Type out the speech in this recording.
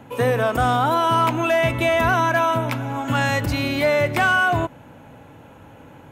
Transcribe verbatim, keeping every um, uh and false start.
तेरा नाम लेके आ रहा हूँ मैं जिए जाऊँ।